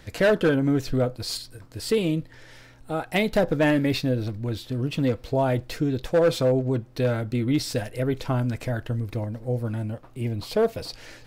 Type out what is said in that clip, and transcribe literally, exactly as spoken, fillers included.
the character to move throughout the, the scene, uh, any type of animation that was originally applied to the torso would uh, be reset every time the character moved over, over an uneven surface.